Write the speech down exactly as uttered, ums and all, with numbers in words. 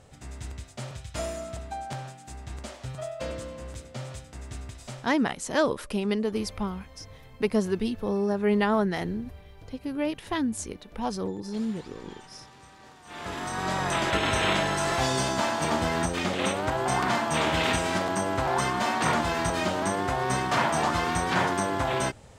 I myself came into these parts because the people, every now and then, take a great fancy to puzzles and riddles.